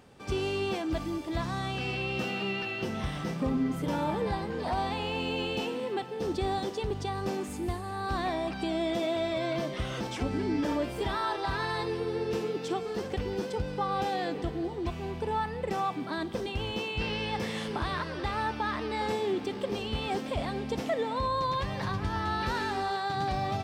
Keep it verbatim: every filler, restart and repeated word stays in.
chia mình lại cùng gió lắng ấy mất giờ chỉ mới chẳng xa kề chum nuôi gió lan chum cất chúc phơi tung một con rộm an kia bạn đã bạn ơi chất kia kẹng chất lối